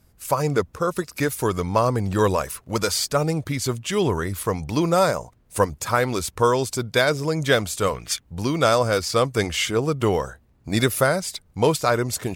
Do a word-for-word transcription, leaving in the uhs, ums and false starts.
Find the perfect gift for the mom in your life with a stunning piece of jewelry from Blue Nile. From timeless pearls to dazzling gemstones, Blue Nile has something she'll adore. Need it fast? Most items can